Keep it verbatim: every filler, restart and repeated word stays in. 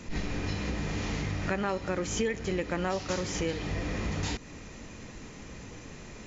Канал «Карусель», телеканал «Карусель».